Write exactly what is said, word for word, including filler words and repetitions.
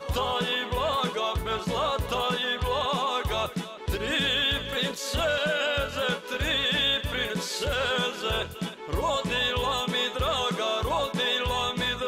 Zlata i blaga, bez zlata i blaga, tri princeze, tri princeze, rodila mi draga, rodila mi draga.